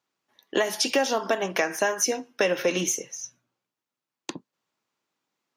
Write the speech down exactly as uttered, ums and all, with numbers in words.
Las chicas rompen en cansancio, pero felices.